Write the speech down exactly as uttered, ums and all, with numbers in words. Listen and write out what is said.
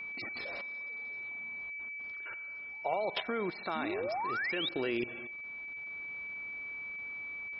All true science is simply